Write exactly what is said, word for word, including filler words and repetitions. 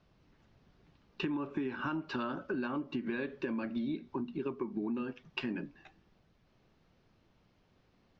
Timothy Hunter lernt die Welt der Magie und ihre Bewohner kennen.